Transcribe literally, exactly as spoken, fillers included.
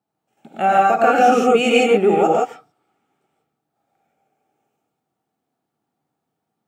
Покажу перелет.